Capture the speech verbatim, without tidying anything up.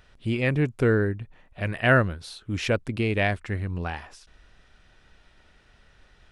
He entered third, and Aramis, who shut the gate after him, last.